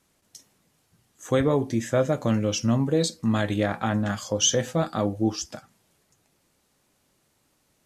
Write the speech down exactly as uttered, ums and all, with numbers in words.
Fue bautizada con los nombres María Ana Josefa Augusta.